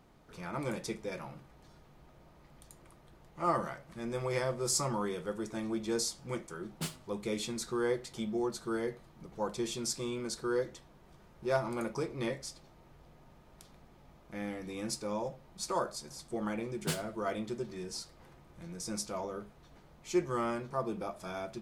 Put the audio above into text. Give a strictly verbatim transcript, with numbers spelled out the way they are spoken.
account. I'm going to tick that on. Alright, and then we have the summary of everything we just went through. Location's correct, keyboard's correct, the partition scheme is correct. Yeah, I'm going to click next, and the install starts. It's formatting the drive, writing to the disk, and this installer should run probably about five to